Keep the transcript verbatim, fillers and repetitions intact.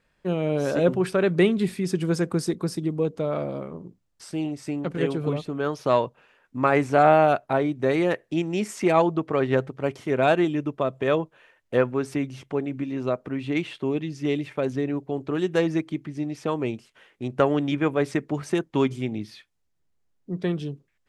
É, a Sim, Apple Store é bem difícil de você consi- conseguir botar sim, sim, tem um aplicativo lá. custo mensal. Mas a, a ideia inicial do projeto para tirar ele do papel é você disponibilizar para os gestores e eles fazerem o controle das equipes inicialmente. Então o nível vai ser por setor de início. Entendi.